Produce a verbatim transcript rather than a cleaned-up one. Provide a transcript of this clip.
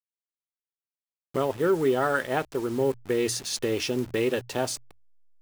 Well, here we are at the remote base station beta test